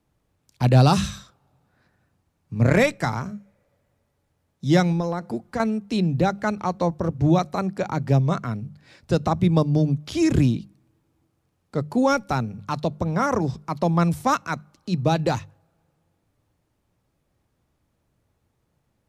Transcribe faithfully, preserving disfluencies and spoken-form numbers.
adalah mereka yang melakukan tindakan atau perbuatan keagamaan tetapi memungkiri kekuatan atau pengaruh atau manfaat ibadah